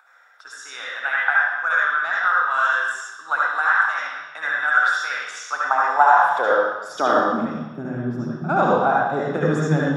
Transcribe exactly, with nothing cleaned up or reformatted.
to see it. And I, I what I remember was like laughing in another space. Like my laughter startled me. And I was like, oh, I, it, it was in a